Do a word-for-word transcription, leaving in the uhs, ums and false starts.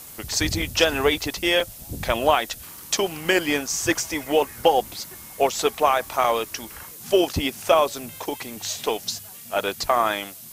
Electricity generated here can light two million sixty watt bulbs or supply power to forty thousand cooking stoves at a time.